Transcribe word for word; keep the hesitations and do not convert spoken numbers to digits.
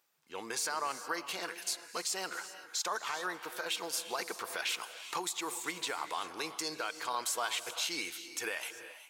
You'll miss out on great candidates like Sandra. Start hiring professionals like a professional. Post your free job on linkedin dot com slash achieve today.